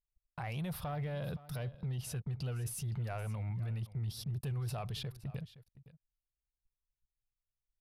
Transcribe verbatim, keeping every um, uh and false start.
Eine Frage treibt mich seit mittlerweile sieben Jahren um, wenn ich mich mit den U S A beschäftige.